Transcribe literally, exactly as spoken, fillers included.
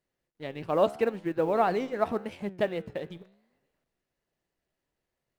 يعني خلاص كده مش بيدوروا عليه، راحوا الناحيه التانيه تقريبا.